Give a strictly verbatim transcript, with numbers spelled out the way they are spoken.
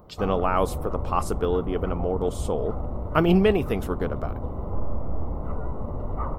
which then allows for the possibility of an immortal soul. I mean, many things were good about it.